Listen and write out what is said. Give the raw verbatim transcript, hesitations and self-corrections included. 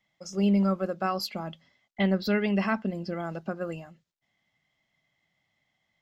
was leaning over the balustrade and observing the happenings around the pavilion.